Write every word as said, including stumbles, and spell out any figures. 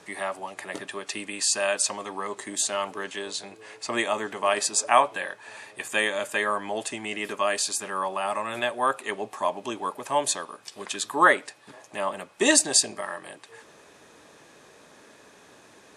If you have one connected to a T V set, some of the Roku sound bridges, and some of the other devices out there. If they, if they are multimedia devices that are allowed on a network, it will probably work with home server, which is great. Now, in a business environment,